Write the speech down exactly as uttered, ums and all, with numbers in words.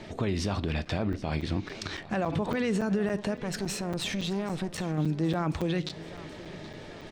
Pourquoi les arts de la table, par exemple ? Alors, pourquoi les arts de la table ? Parce que c'est un sujet, en fait, c'est un, déjà un projet qui